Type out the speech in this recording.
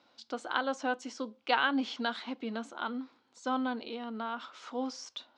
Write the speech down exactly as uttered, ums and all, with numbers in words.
Das alles hört sich so gar nicht nach Happiness an, sondern eher nach Frust.